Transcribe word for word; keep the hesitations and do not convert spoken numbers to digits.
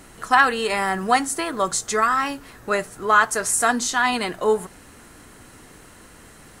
cloudy, and Wednesday looks dry with lots of sunshine and over